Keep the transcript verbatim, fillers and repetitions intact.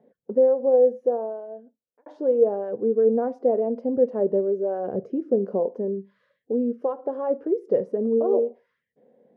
There was uh, actually uh, we were in Narstad and Timbertide. There was a, a tiefling cult, and we fought the high priestess, and we. Oh.